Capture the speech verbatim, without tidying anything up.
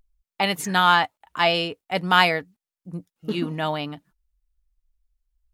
And it's not, I admire you knowing